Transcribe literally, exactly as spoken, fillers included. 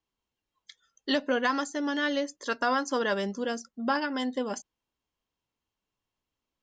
Los programas semanales trataban sobre aventuras vagamente basadas en la realidad.